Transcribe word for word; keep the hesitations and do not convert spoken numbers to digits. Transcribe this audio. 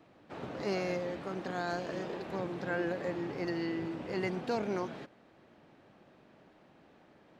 eh, contra, eh, contra el, el, el, el entorno.